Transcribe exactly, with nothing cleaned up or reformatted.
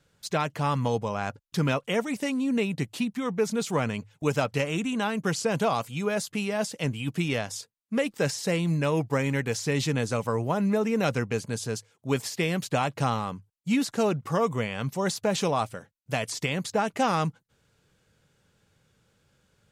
dot com mobile app to mail everything you need to keep your business running with up to eighty-nine percent off U S P S and U P S. Make the same no-brainer decision as over one million other businesses with Stamps dot com. Use code PROGRAM for a special offer. That's Stamps dot com.